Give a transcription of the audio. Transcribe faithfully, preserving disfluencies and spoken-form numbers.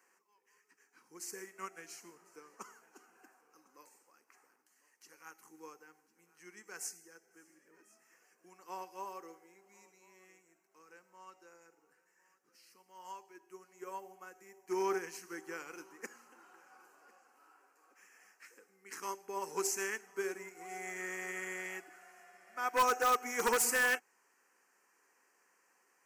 حسین رو نشون داد. الله اکبر. چقدر خوب آدم اینجوری وصیت ببینه. اون آقا رو میبینید، آره مادر شما به دنیا اومدید دورش بگردید، میخوام با حسین برید، مبادا بی حسین